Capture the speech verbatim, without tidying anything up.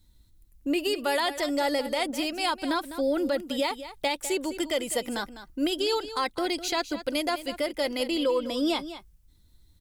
मिगी बड़ा चंगा लगदा ऐ जे में अपना फोन बरतियै टैक्सी बुक करी सकनां। मिगी हून आटो रिक्शा तुप्पने दा फिकर करने दी लोड़ नेईं ऐ।